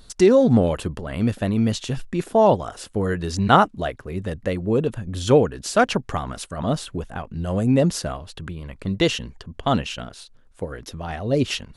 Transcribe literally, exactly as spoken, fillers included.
still more to blame if any mischief befall us, for it is not likely that they would have extorted such a promise from us without knowing themselves to be in a condition to punish us for its violation.